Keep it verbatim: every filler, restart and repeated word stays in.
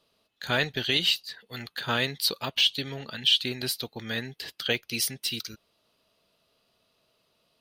Kein Bericht und kein zur Abstimmung anstehendes Dokument trägt diesen Titel.